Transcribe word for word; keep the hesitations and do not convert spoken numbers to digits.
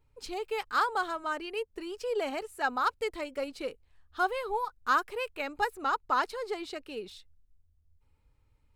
છે કે આ મહામારીની ત્રીજી લહેર સમાપ્ત થઈ ગઈ છે. હવે હું આખરે કેમ્પસમાં પાછો જઈ શકીશ.